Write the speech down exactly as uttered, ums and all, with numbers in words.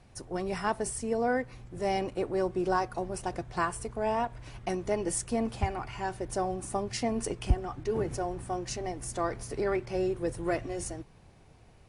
When you have a sealer, then it will be like almost like a plastic wrap, and then the skin cannot have its own functions. It cannot do its own function and starts to irritate with redness and